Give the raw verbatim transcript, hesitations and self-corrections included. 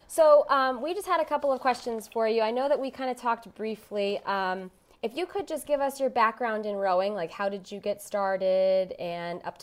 So um, we just had a couple of questions for you. I know that we kind of talked briefly. Um, if you could just give us your background in rowing, like how did you get started and up to